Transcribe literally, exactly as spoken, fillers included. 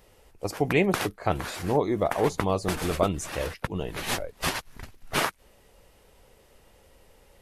Das Problem ist bekannt, nur über Ausmaß und Relevanz herrscht Uneinigkeit.